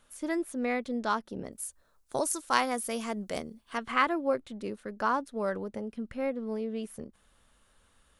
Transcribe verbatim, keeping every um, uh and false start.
hidden Samaritan documents, falsified as they had been, have had a work to do for God's word within comparatively recent